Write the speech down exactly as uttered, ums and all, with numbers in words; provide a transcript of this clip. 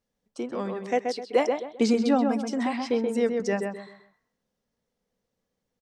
Din oyunu Patrick'le birinci olmak için her şeyimizi yapacağız.